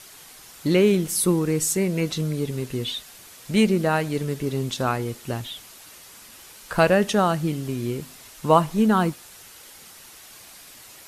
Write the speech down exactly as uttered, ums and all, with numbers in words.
Leyl Suresi Necm yirmi bir bir ila yirmi birinci ayetler. Kara cahilliği, vahyin ay